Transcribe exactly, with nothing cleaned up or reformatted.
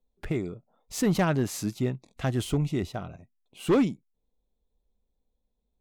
配额，剩下的时间他就松懈下来。所以